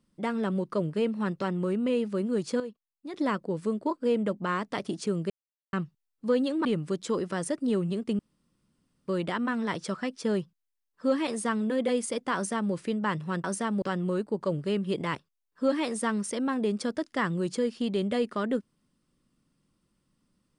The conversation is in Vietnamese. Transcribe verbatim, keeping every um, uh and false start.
đang là một cổng game hoàn toàn mới mê với người chơi, nhất là của vương quốc game độc bá tại thị trường game, với những điểm vượt trội và rất nhiều những tính vời đã mang lại cho khách chơi. Hứa hẹn rằng nơi đây sẽ tạo ra một phiên bản hoàn tạo ra một toàn mới của cổng game hiện đại. Hứa hẹn rằng sẽ mang đến cho tất cả người chơi khi đến đây có được